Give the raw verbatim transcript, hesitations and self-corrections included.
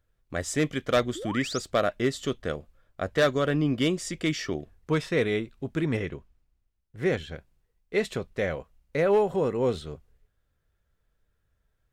Mas sempre trago os turistas para este hotel. Até agora ninguém se queixou. Pois serei o primeiro. Veja, este hotel é horroroso.